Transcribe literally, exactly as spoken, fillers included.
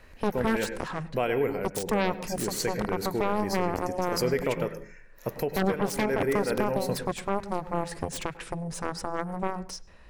gånger rätt varje år här på podden att just secondary scoring är så viktigt. Alltså det är klart att, att toppspelarna ska leverera, det är de som...